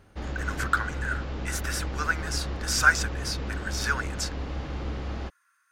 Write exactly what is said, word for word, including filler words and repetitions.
and overcoming them is this willingness, decisiveness, and resilience